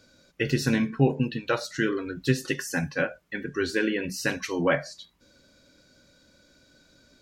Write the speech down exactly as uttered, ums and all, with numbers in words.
It is an important industrial and logistics center in the Brazilian Central West.